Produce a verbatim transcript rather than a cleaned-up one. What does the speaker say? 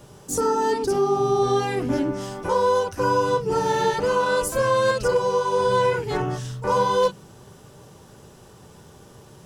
Adore him, oh come let us adore him, oh